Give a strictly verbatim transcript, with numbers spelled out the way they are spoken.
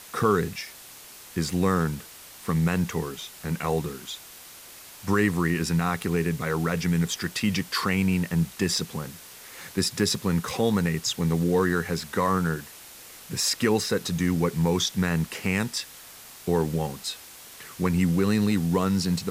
Courage is learned from mentors and elders. Bravery is inoculated by a regimen of strategic training and discipline. This discipline culminates when the warrior has garnered the skill set to do what most men can't or won't, when he willingly runs into the